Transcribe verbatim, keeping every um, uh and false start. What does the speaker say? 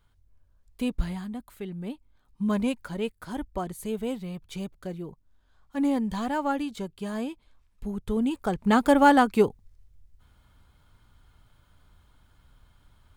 તે ભયાનક ફિલ્મે મને ખરેખર પરસેવે રેબઝેબ કર્યો અને અંધારાવાળી જગ્યાએ ભૂતોની કલ્પના કરવા લાગ્યો.